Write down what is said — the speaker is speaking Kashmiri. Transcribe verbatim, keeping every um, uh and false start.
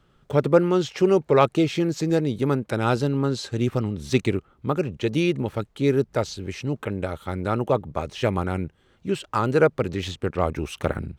خۄطبن منٛز چھُنہٕ پُلاکیشن سندین یِمن تناضن منز حریفن ہُند ذِکر، مگر جدید مُفکِر تس وِشنوُ کنڈا خاندانُک اکھ بادشاہ مانان، یُس آندھرا پردیشس پیٹھ راج اوس کران ۔